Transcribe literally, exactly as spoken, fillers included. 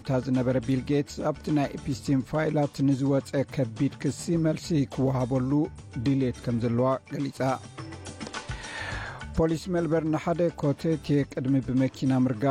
ዝነበረ ቢል ጌትስ ኣብቲ ናይ ኤፒስቲም ፋይላት ንዝወፀ ከቢድ ክሲ መልሲ ክወሃበሉ ድሌት ከም ዘለዋ ገሊጻ ፖሊስ ሜልበርን ሓደ ኮቴት ቅድሚ ብመኪና ምርጋ